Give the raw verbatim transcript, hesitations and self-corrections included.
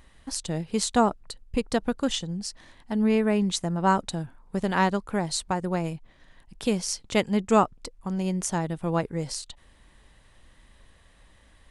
Past her, he stopped, picked up her cushions, and rearranged them about her, with an idle caress by the way. A kiss gently dropped on the inside of her white wrist.